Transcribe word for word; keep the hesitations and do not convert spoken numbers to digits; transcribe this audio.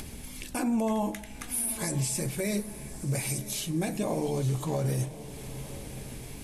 اما فلسفه به حکمت آغاز کاره